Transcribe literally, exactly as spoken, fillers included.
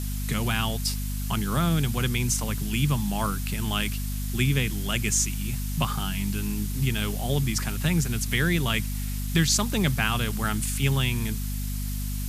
go out on your own and what it means to like leave a mark and like leave a legacy behind and, you know, all of these kind of things. And it's very like, there's something about it where I'm feeling